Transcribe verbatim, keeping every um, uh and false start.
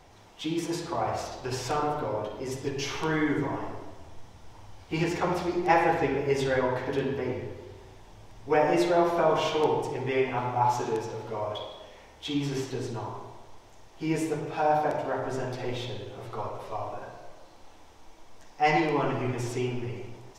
Jesus Christ, the Son of God, is the true vine. He has come to be everything that Israel couldn't be. Where Israel fell short in being ambassadors of God, Jesus does not. He is the perfect representation of God the Father. Anyone who has seen me